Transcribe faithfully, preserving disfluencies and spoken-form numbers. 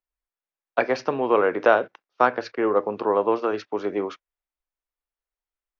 Aquesta modularitat fa que escriure controladors de dispositius